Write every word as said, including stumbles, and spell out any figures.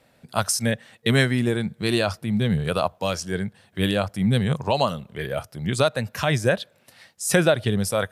Aksine Emevilerin veliahtıyım demiyor ya da Abbasilerin veliahtıyım demiyor. Roma'nın veliahtıyım diyor. Zaten Kaiser, Sezar kelimesi